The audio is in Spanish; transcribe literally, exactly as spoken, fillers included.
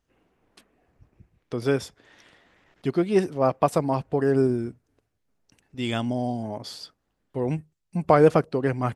Entonces, yo creo que va, pasa más por el, digamos, por un, un par de factores más